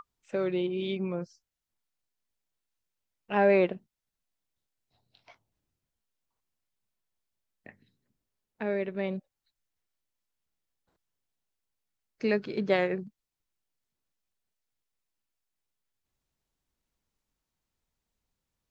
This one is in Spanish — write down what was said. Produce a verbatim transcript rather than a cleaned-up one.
Sobrevivimos. A ver, a ver, ven. Creo que ya,